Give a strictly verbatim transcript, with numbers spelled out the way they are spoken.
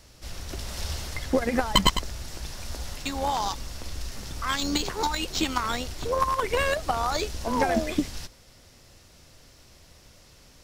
Swear to God. You are. I'm behind you, mate. You are, you, mate. I'm gonna be.